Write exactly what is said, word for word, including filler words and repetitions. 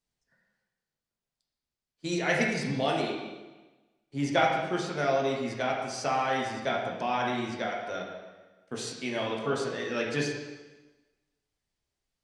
He, I think he's money. He's got the personality. He's got the size. He's got the body. He's got the, you know, the person. Like just,